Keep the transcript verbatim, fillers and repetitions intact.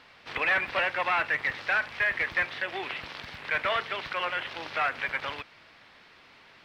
Donem per acabat aquest acte que estem segurs que tots els que l'han escoltat de Catalunya